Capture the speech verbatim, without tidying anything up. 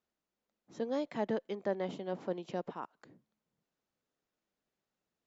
Sungei Kadut International Furniture Park